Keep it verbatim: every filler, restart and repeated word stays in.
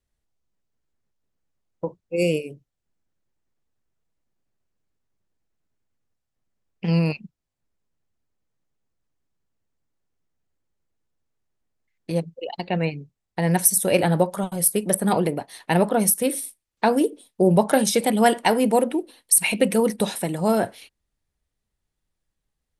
اوكي. امم. يعني انا كمان، انا نفس السؤال، انا بكره الصيف، بس انا هقول لك بقى، انا بكره الصيف قوي وبكره الشتاء اللي هو القوي برضو، بس بحب الجو التحفه اللي هو